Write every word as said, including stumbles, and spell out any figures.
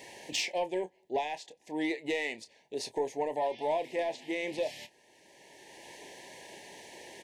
of their last three games. This, of course, one of our broadcast games. Uh,